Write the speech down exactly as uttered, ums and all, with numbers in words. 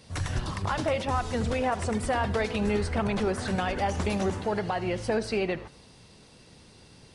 I'm Paige Hopkins. We have some sad breaking news coming to us tonight, as being reported by the Associated